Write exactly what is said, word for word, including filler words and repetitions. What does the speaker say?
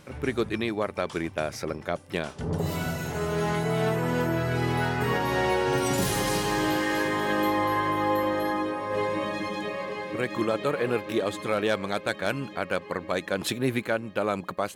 Berikut ini warta berita selengkapnya. Regulator energi Australia mengatakan ada perbaikan signifikan dalam kepastian